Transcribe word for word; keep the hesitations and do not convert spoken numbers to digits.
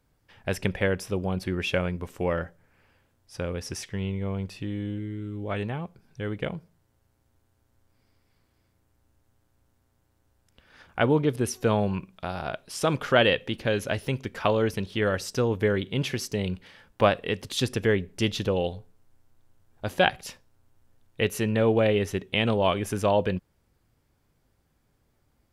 as compared to the ones we were showing before. So is the screen going to widen out? There we go. I will give this film uh, some credit because I think the colors in here are still very interesting, but it's just a very digital effect. It's in no way is it analog. This has all been